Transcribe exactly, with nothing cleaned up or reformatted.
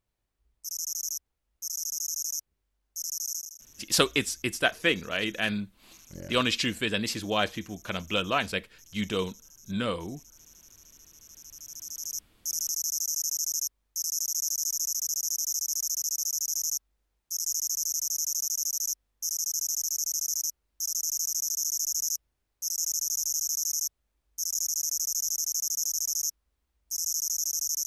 So it's it's that thing, right? And yeah. the honest truth is, and this is why people kind of blur lines, like, you don't know.